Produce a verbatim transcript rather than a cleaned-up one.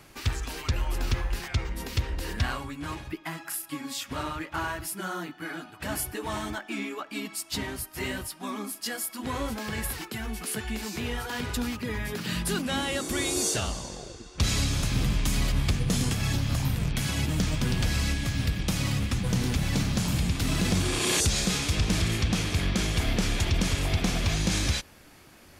Allowing not be excuse, worry I be sniper 逃してはないわ It's chance, there's once Just wanna risk it 先の見えないトリガー Tonight I bring down